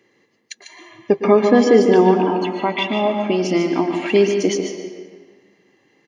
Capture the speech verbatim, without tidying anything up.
The process is known as fractional freezing or freeze distillation.